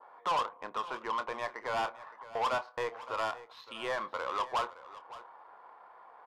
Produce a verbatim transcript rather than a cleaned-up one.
Entonces yo me tenía que quedar horas extra siempre, lo cual